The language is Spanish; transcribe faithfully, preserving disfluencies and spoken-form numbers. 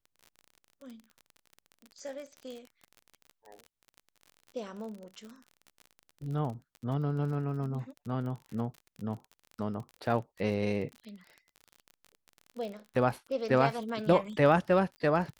Bueno, ¿sabes qué? Te amo mucho. No, no, no, no, no, no, no, no, no, no, no, no, no, no. Chao. Eh, Bueno, bueno, te vas, te te vendré a vas, ver no, mañana. te vas, te vas, te vas